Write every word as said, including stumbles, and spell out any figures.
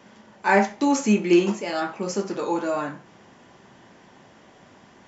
I have two siblings and I'm closer to the older one